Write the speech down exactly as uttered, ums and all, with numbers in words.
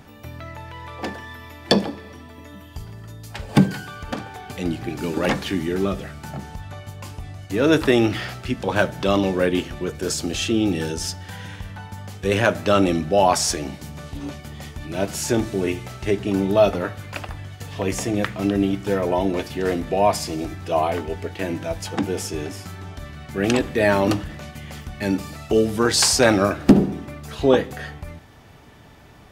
And you can go right through your leather. The other thing people have done already with this machine is they have done embossing. And that's simply taking leather, placing it underneath there along with your embossing die. We'll pretend that's what this is. Bring it down and over center click